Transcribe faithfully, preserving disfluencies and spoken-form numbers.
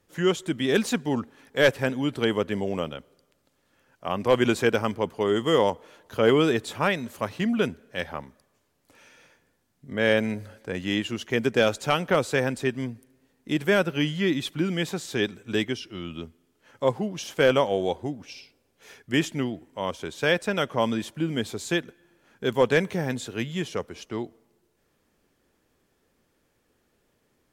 fyrste Beelzebul, at han uddriver dæmonerne. Andre ville sætte ham på prøve og krævede et tegn fra himlen af ham. Men da Jesus kendte deres tanker, sagde han til dem, et hvert rige i splid med sig selv lægges øde, og hus falder over hus. Hvis nu også Satan er kommet i splid med sig selv, hvordan kan hans rige så bestå?